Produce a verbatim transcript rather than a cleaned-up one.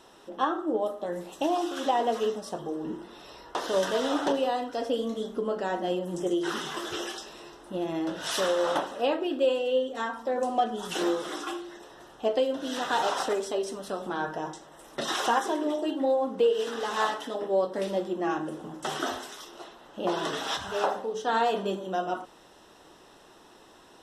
ang water and ilalagay mo sa bowl. So, ganyan po yan kasi hindi gumagana yung drain. Yan. So, every day after mo maligo, ito yung pinaka-exercise mo sa umaga. Sasalukin mo din lahat ng water na ginamit mo. Yan. Ganyan po siya and then imamap